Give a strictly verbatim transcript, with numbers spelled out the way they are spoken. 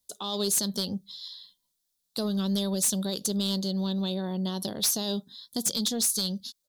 always something going on there with some great demand in one way or another. So that's interesting.